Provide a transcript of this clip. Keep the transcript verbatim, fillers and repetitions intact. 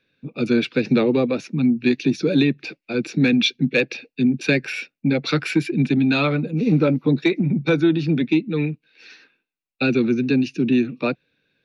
Also wir sprechen darüber, was man wirklich so erlebt als Mensch im Bett, in Sex, in der Praxis, in Seminaren, in unseren konkreten persönlichen Begegnungen. Also wir sind ja nicht so die Rat